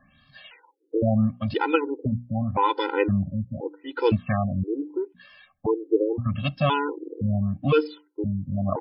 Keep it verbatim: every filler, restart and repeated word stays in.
Um, und die andere Lokation war bei einem großen Automobilkonzern in München. Und wir waren zu dritt da, um, Urs, um,